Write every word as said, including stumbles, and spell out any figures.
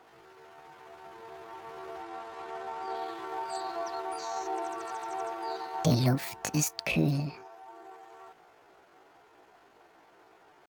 Die Luft ist kühl.